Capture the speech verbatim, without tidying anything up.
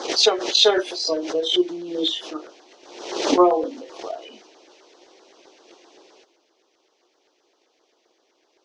surfacing this you can use for rolling the clay.